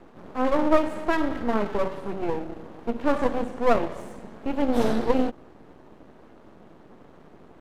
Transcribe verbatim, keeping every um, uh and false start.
I always thank my God for you, because of his grace, giving you